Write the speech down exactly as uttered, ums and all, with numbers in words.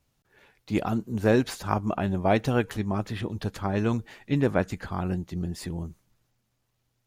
Die Anden selbst haben eine weitere klimatische Unterteilung in der vertikalen Dimension.